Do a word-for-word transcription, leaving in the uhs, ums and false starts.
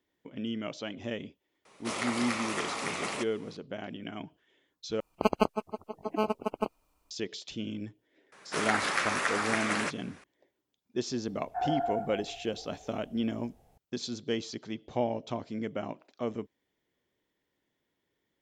an email saying, hey, would you review this? Was it good? Was it bad? You know? So sixteen, it's the last chapter of Romans, and this is about people, but it's just, I thought, you know, this is basically Paul talking about other